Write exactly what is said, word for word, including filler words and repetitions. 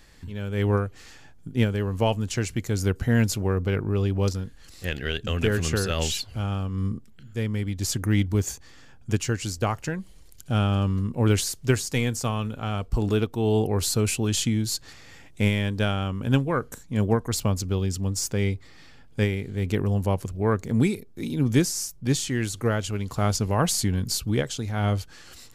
You know, they were, you know, they were involved in the church because their parents were, but it really wasn't. And really owned their it for church. themselves. Um, they maybe disagreed with the church's doctrine um, or their their stance on uh, political or social issues, and um, and then work. You know, work responsibilities once they. They they get real involved with work. And we, you know, this this year's graduating class of our students, we actually have